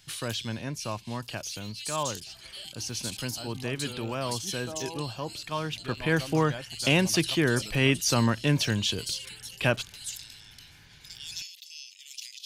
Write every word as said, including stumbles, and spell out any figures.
freshman and sophomore capstone scholars. Assistant Principal David Dewell says it will help scholars prepare for and secure paid summer internships. Cap